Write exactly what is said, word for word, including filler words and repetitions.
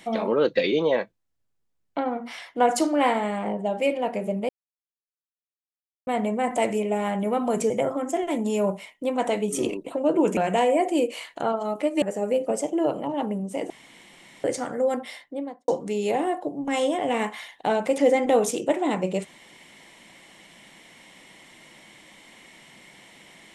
Ờ, chọn rất là kỹ nha. ờ. Nói chung là giáo viên là cái vấn đề mà nếu mà tại vì là nếu mà mở trường đỡ hơn rất là nhiều, nhưng mà tại vì chị Ừ. không có đủ tiền ở đây á, thì ờ, cái việc mà giáo viên có chất lượng đó là mình sẽ lựa chọn luôn. Nhưng mà trộm vía cũng may á, là ờ, cái thời gian đầu chị vất vả về cái